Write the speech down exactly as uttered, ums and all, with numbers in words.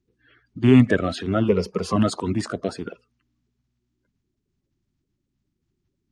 Día Internacional de las Personas con Discapacidad.